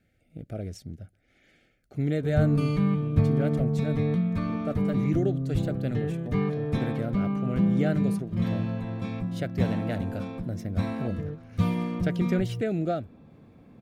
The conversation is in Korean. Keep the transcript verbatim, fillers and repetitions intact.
바라겠습니다. 국민에 대한 진정한 정치는 따뜻한 위로로부터 시작되는 것이고 또 그들에 대한 아픔을 이해하는 것으로부터 시작되어야 되는 게 아닌가 하는 생각을 해봅니다. 자, 김태훈의 시대음감